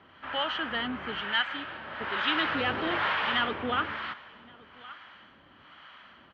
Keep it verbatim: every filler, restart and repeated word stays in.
Полша заедно с жена си като жена, която минава кола.